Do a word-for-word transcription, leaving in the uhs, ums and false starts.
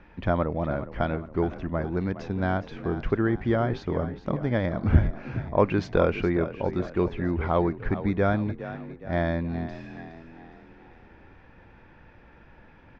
Anytime I don't want to kind of go through my limits in that for the Twitter A P I, so I don't think I am. I'll just uh, show you, I'll just go through how it could be done, and